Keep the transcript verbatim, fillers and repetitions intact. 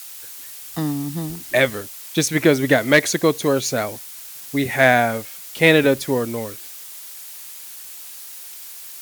Mm-hmm. Ever. Just because we got Mexico to our south. We have Canada to our north.